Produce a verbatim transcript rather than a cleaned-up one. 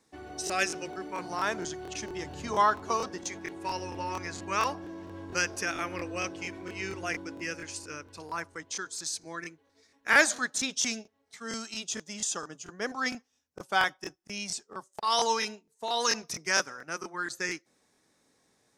Sizable group online. There should be a Q R code that you can follow along as well. But uh, I want to welcome you, like with the others, uh, to Lifeway Church this morning. As we're teaching through each of these sermons, remembering the fact that these are following, falling together. In other words, they